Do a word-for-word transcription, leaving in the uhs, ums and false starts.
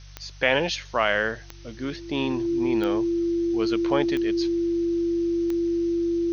Spanish friar Agustín Mino was appointed its